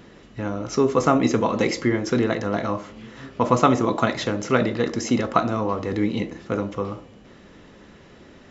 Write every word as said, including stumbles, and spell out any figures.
ya so for some it's about the experience so they like the light off but for some it's about connection so like they like to see their partner while they are doing it for example